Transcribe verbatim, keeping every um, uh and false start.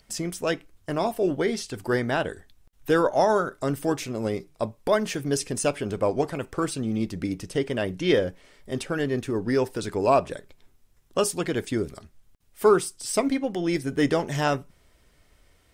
seems like an awful waste of gray matter. There are, unfortunately, a bunch of misconceptions about what kind of person you need to be to take an idea and turn it into a real physical object. Let's look at a few of them. First, some people believe that they don't have